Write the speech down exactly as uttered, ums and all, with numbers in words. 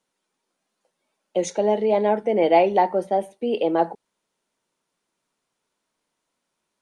Euskal Herrian aurten erahildako zazpi emakume daude.